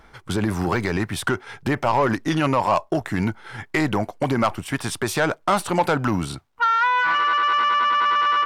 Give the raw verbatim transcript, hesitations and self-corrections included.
Vous allez vous régaler puisque des paroles, il n'y en aura aucune. Et donc, on démarre tout de suite, c'est spécial Instrumental Blues.